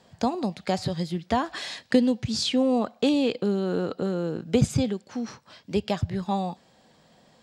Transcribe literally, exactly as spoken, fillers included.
en tout cas ce résultat, que nous puissions et euh, euh, baisser le coût des carburants